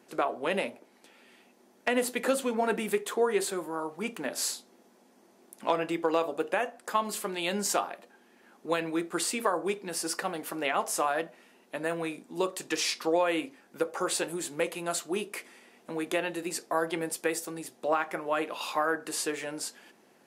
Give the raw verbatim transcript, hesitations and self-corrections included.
It's about winning. And it's because we want to be victorious over our weakness on a deeper level. But that comes from the inside. When we perceive our weakness as coming from the outside, and then we look to destroy the person who's making us weak, and we get into these arguments based on these black and white hard decisions,